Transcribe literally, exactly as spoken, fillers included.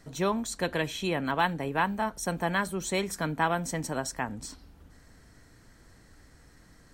Joncs que creixien a banda i banda, centenars d'ocells cantaven sense descans.